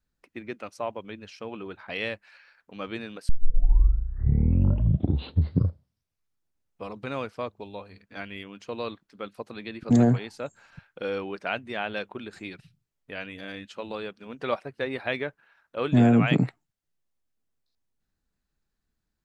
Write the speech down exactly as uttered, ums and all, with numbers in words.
كتير جدا صعبة بين الشغل والحياة وما بين المسؤولية. فربنا يوفقك والله يعني، وان شاء الله تبقى الفتره اللي جايه دي فتره آه. كويسه، آه، وتعدي على كل خير. يعني آه، ان شاء الله يا ابني، وانت لو احتجت اي حاجه قول لي انا آه. معاك.